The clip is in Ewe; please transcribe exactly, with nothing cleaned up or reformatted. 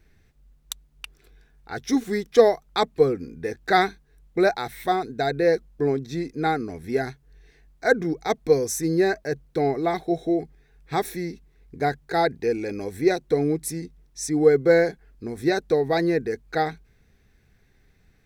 Atsuƒui tsɔ apel ɖeka kple afã da ɖe kplɔ̃ dzi na nɔvia. Eɖu apel si nye etɔ̃ la xoxo hafi gaka ɖe le nɔvia tɔ ŋuti si wɔe be nɔvia tɔ va nye ɖeka.